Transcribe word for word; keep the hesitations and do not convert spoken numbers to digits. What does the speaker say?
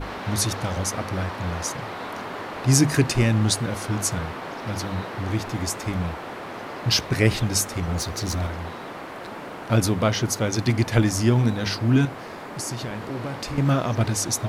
muss sich daraus ableiten lassen. Diese Kriterien müssen erfüllt sein, also ein richtiges Thema, ein sprechendes Thema sozusagen. Also beispielsweise Digitalisierung in der Schule ist sicher ein Oberthema, aber das ist noch